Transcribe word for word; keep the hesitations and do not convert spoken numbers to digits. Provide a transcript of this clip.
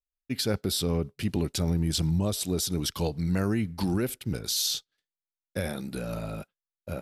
week's episode, people are telling me is a must listen. It was called Merry Griftmas. And uh, uh,